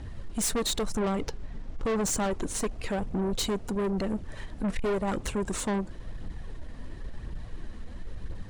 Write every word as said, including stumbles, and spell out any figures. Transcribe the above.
He switched off the light, pulled aside the thick curtain which hid the window, and peered out through the fog.